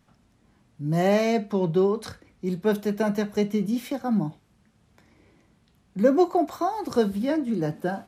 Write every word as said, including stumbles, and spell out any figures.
Mais pour d'autres, ils peuvent être interprétés différemment. Le mot « comprendre » vient du latin